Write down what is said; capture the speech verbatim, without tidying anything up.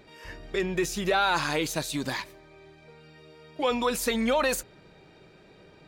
bendecirá a esa ciudad. Cuando el Señor es